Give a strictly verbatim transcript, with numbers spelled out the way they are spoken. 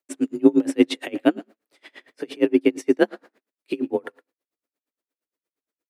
new message icon. So here we can see the keyboard.